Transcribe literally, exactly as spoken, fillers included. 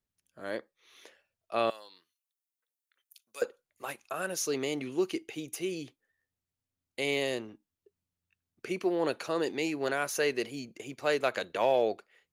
All right. Um, but like honestly, man, you look at P T and people want to come at me when I say that he he played like a dog